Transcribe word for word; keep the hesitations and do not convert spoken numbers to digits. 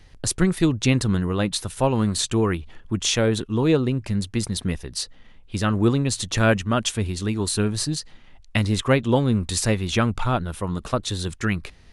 A Springfield gentleman relates the following story, which shows Lawyer Lincoln's business methods, his unwillingness to charge much for his legal services, and his great longing to save his young partner from the clutches of drink.